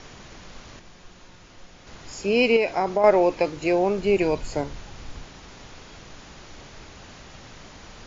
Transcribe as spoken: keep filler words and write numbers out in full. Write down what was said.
Серия оборота, где он дерется.